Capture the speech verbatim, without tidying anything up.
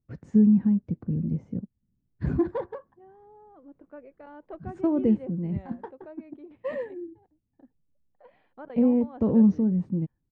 普通に入ってくるんですよ。いやー、まあ、トカゲか、トカゲギリですね。トカゲギリ。まだよんほん足だし。えーっと、うん、そうですね。